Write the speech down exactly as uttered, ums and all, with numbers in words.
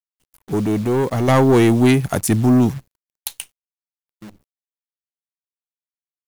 òdòdó aláwọ̀ ewé àti búlúù.